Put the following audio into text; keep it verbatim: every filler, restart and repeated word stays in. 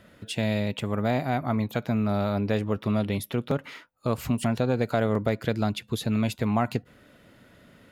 ce, ce vorbeai, am intrat în, în dashboard-ul meu de instructor. Funcționalitatea de care vorbeai, cred, la început se numește Market